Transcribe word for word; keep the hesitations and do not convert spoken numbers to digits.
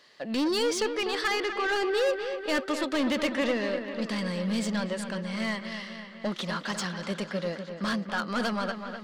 離乳食に入る頃にやっと外に出てくるみたいなイメージなんですかね。大きな赤ちゃんが出てくるマンタ、まだまだ